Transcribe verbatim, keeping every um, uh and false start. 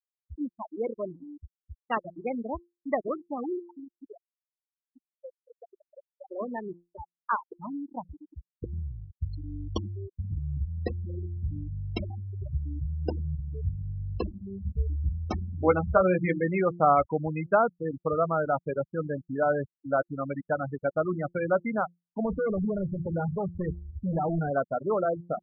Y Javier Bolívar. Cada divendres de dotze a una al migdia. Barcelona Migdia, a Armand Ràdio. Buenas tardes, bienvenidos a Comunitat, el programa de la Federación de Entidades Latinoamericanas de Cataluña, Fede Latina, como todos los lunes entre las doce y la una de la tarde. Hola, Elsa.